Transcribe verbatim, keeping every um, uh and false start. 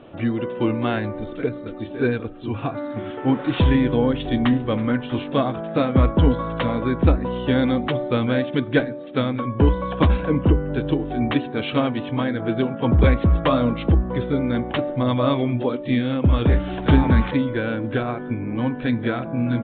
Beautiful Mind ist besser, sich selber zu hassen. Und ich lehre euch den Übermensch, so sprach Zarathustra. Seht Zeichen und Muster, wenn ich mit Geistern im Bus fahr. Im Club der Toten Dichter schreibe ich meine Version vom Brechtsball und spuck es in ein Prisma. Warum wollt ihr immer recht? Bin ein Krieger im Garten und kein Garten im